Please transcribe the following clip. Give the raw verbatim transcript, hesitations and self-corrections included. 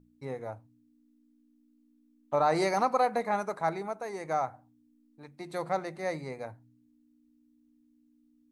आइएगा। और आइएगा ना पराठे खाने, तो खाली मत आइएगा, लिट्टी चोखा लेके आइएगा।